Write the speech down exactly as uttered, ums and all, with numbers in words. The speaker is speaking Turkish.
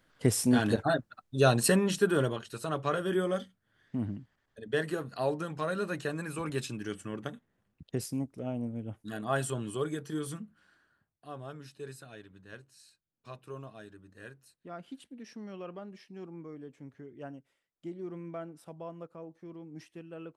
Yani Kesinlikle. ha- yani senin işte de öyle bak, işte sana para veriyorlar. Hı hı. Yani belki aldığın parayla da kendini zor geçindiriyorsun orada. Kesinlikle aynen öyle. Yani ay sonunu zor getiriyorsun. Ama müşterisi ayrı bir dert. Patronu ayrı bir dert. Ya hiç mi düşünmüyorlar? Ben düşünüyorum böyle çünkü. Yani geliyorum ben sabahında kalkıyorum, müşterilerle